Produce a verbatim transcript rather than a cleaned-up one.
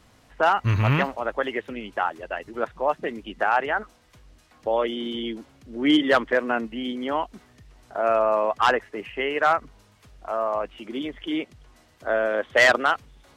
mm-hmm. partiamo da quelli che sono in Italia, dai, Douglas Costa e Mkhitaryan, poi William Fernandinho, uh, Alex Teixeira, uh, Cigrinski, uh, Serna,